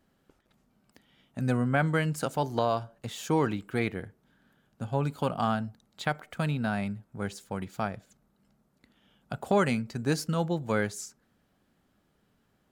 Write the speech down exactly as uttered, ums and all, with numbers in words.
And the remembrance of Allah is surely greater. The Holy Quran, chapter twenty-nine, verse forty-five. According to this noble verse,